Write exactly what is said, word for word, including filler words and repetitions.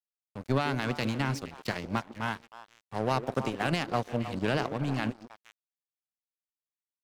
ผมคิดว่างานวิจัยนี้น่าสนใจมากๆเพราะว่าปกติแล้วเนี่ยเราคงเห็นอยู่แล้วแหละว่ามีงาน